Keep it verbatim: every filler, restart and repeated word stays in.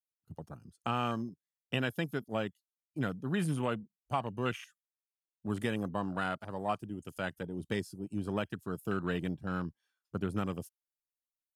a couple times. Um, and I think that, like, you know, the reasons why Papa Bush was getting a bum rap have a lot to do with the fact that it was basically, he was elected for a third Reagan term, but there's none of the